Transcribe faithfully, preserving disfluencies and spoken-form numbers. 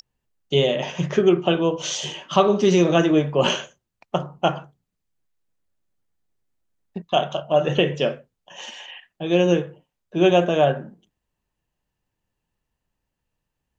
예, 그걸 팔고 한국 주식을 가지고 있고 다, 다, 다 내렸죠. 아, 그래서 그걸 갖다가